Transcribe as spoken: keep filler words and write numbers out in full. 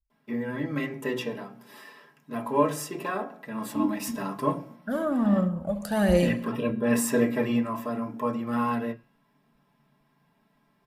che mi viene in mente c'era la Corsica, che non sono mai stato, Ah, ok. e potrebbe essere carino fare un po' di mare.